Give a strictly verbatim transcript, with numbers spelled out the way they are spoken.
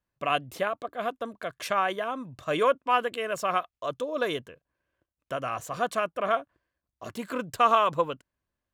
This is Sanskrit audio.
प्राध्यापकः तं कक्षायां भयोत्पादकेन सह अतोलयत्, तदा सः छात्रः अतिक्रुद्धः अभवत्।